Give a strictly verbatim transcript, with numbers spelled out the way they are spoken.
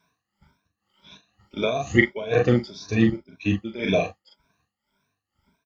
Love required them to stay with the people they loved.